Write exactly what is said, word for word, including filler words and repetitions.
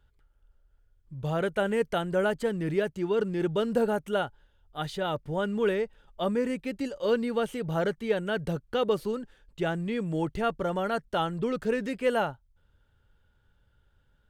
भारताने तांदळाच्या निर्यातीवर निर्बंध घातला अशा अफवांमुळे अमेरिकेतील अनिवासी भारतीयांना धक्का बसून त्यांनी मोठ्या प्रमाणात तांदूळ खरेदी केला.